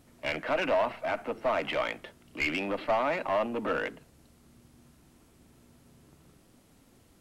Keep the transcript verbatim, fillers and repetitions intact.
and cut it off at the thigh joint, leaving the thigh on the bird.